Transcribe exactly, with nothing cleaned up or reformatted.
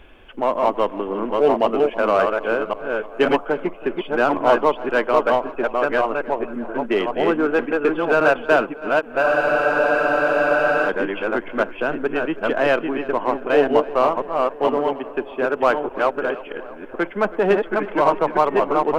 azadlığının olmadığı şəraitdə demokratik seçkilərin azad bir rəqabətli seçkilərdən mümkün deyil. Ona görə də biz seçkilərə bəl hökumətdən bilirik ki, əgər bu islahat olmasa, o zaman biz seçkiləri boykot edəcəyik. Hökumət də heç bir islahat aparmadı.